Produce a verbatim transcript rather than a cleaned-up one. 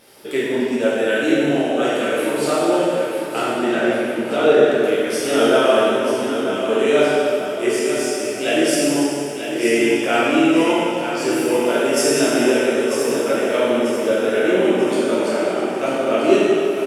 que el multilateralismo hay que reforzarlo ante las dificultades que recién hablaba de los colegas. Es clarísimo que el camino se fortalece en la medida que se establezca un multilateralismo, y por eso estamos acá. Estamos también